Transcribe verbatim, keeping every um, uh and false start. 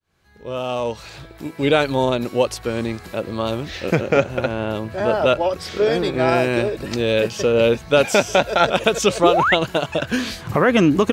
Well, we don't mind what's burning at the moment. um, ah, that, that, what's burning? Yeah, ah, good. Yeah, so that's that's the front runner. I reckon. Look at.